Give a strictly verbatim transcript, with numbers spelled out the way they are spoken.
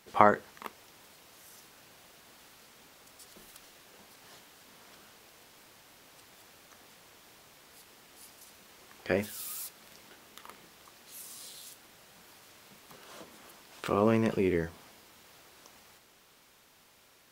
part. Okay. Following that leader.